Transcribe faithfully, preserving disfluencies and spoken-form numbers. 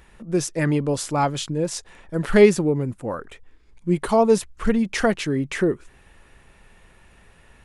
this amiable slavishness and praise the woman for it. We call this pretty treachery truth.